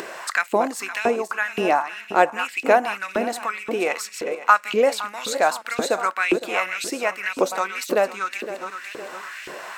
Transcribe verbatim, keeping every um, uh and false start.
Σκαφών ζητάει η Ουκρανία. Αρνήθηκαν οι Ηνωμένες Πολιτείες. Απειλές Μόσχας προς Ευρωπαϊκή Ένωση για την αποστολή στρατιωτικού.